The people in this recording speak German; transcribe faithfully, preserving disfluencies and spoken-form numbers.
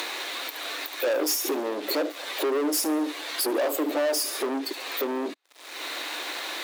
Er ist in den Cape-Provinzen Südafrikas und in